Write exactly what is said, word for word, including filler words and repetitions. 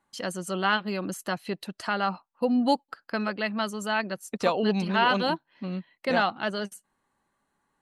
Also Solarium ist dafür totaler Humbug, können wir gleich mal so sagen. Das trocknet ja oben die Haare. Hm. Genau, ja. Also es